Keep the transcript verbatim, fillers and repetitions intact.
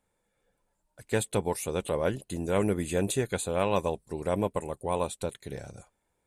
Aquesta borsa de treball tindrà una vigència que serà la del programa per la qual ha estat creada.